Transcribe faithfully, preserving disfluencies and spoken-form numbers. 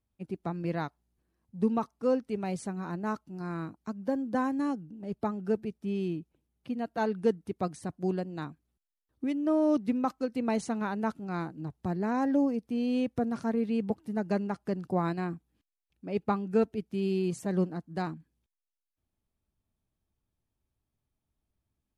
iti pamirak. Dumakkel ti maysa nga anak nga agdandanag maipanggep iti kinatalged ti pagsapulan na. Wenno dimakkel ti maysa nga anak nga napalalo iti panakariribok ti naganak ken kuana. Maipanggep iti salon at da.